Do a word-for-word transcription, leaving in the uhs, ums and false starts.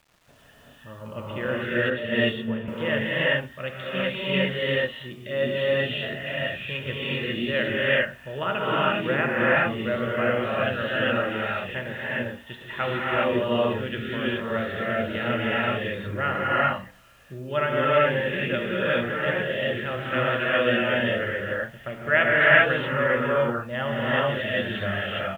Um, up here, the edge is pointing again, but I can't get the edge, I can't get the edge there. A lot of it grab grab grab by the center of kind of, kind of just how we go to define for us around the objects around. What I'm going to do though is how it's if I grab the edge over, now now the edge is